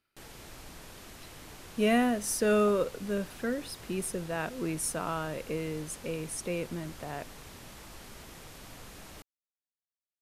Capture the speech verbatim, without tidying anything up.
Yeah, so the first piece of that we saw is a statement that